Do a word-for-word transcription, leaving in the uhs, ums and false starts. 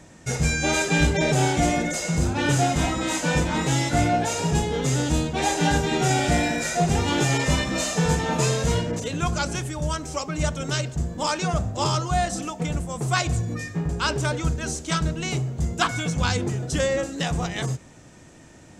It look as if you want trouble here tonight. All you're always looking for fight. I'll tell you this candidly, that is why the jail never ends.